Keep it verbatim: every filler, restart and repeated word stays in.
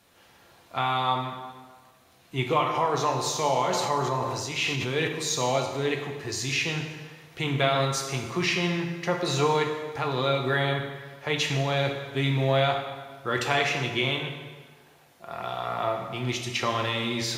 Um, you've got horizontal size, horizontal position, vertical size, vertical position, pin balance, pin cushion, trapezoid, parallelogram, H Moyer, V Moyer, rotation again, uh, English to Chinese,